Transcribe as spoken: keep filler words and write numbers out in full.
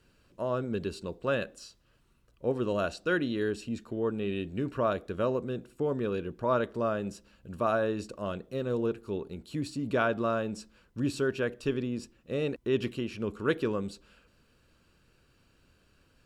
on medicinal plants. Over the last thirty years, he's coordinated new product development, formulated product lines, advised on analytical and Q C guidelines, research activities, and educational curriculums